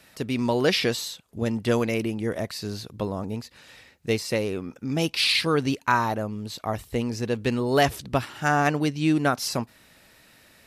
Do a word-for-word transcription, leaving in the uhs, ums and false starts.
to be malicious when donating your ex's belongings. They say, make sure the items are things that have been left behind with you, not some